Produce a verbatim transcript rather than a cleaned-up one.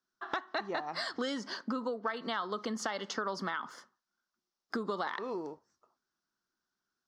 Yeah. Liz, Google right now, look inside a turtle's mouth. Google that. Ooh.